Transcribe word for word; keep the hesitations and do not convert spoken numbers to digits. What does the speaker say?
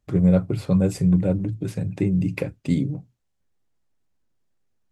Primera persona del singular del presente indicativo.